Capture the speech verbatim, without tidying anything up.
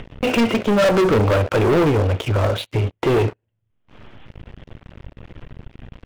定型的な部分がやっぱり多いような気がしていて、